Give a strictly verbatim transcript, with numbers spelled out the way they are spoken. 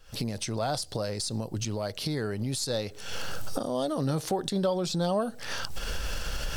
looking at your last place and what would you like here? And you say, oh, I don't know, fourteen dollars an hour.